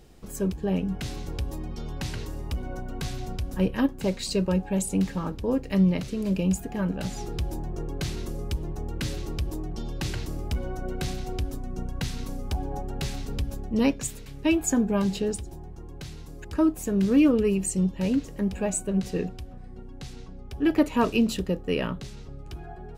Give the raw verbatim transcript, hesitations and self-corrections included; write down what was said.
So plain. I add texture by pressing cardboard and netting against the canvas. Next, paint some branches, coat some real leaves in paint and press them too. Look at how intricate they are.